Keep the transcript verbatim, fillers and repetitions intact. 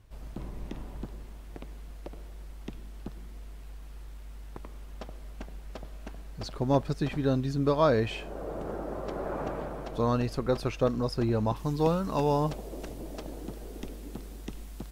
Jetzt kommen wir plötzlich wieder in diesen Bereich. Ich habe noch nicht so ganz verstanden, was wir hier machen sollen, aber